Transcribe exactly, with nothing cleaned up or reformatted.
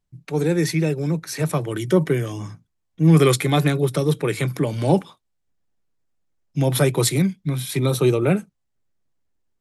podría decir alguno que sea favorito, pero uno de los que más me han gustado es, por ejemplo, Mob, Mob Psycho cien. No sé si lo has oído hablar.